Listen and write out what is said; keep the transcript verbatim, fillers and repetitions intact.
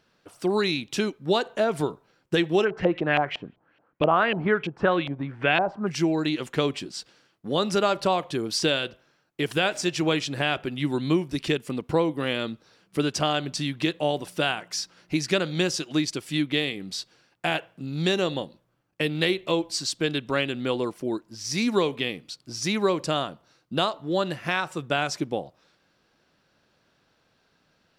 three, two, whatever, they would have taken action. But I am here to tell you the vast majority of coaches, ones that I've talked to, have said, if that situation happened, you remove the kid from the program for the time until you get all the facts. He's going to miss at least a few games at minimum. And Nate Oates suspended Brandon Miller for zero games, zero time, not one half of basketball.